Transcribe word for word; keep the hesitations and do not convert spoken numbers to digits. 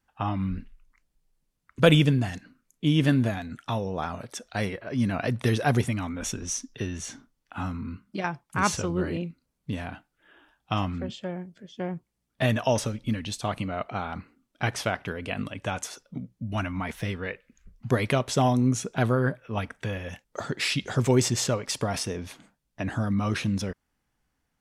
Um, but even then, even then, I'll allow it. I, you know, I, there's everything on this is is um, yeah, is absolutely, so yeah, um, for sure, for sure. And also, you know, just talking about um, X Factor again, like that's one of my favorite breakup songs ever. Like the her she her voice is so expressive, and her emotions are